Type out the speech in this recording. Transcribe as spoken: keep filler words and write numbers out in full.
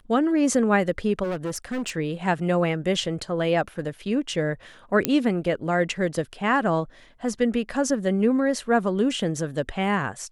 One reason why the people of this country have no ambition to lay up for the future or even get large herds of cattle has been because of the numerous revolutions of the past.